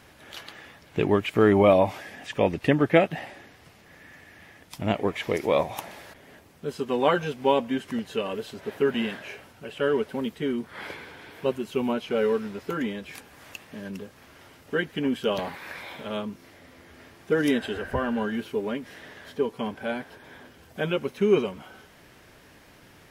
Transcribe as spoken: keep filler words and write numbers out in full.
that works very well. It's called the Timber Cut, and that works quite well. This is the largest Bob Doostrude saw. This is the thirty inch. I started with twenty-two, loved it so much I ordered the thirty inch, and great canoe saw. Um, thirty inch is a far more useful length, still compact. Ended up with two of them.